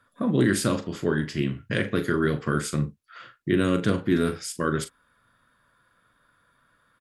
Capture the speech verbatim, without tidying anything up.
Humble yourself before your team. Act like a real person. You know, don't be the smartest